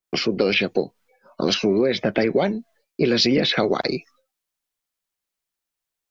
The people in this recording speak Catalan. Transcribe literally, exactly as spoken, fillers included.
al sud del Japó, el sud-oest de Taiwan i les illes Hawaii.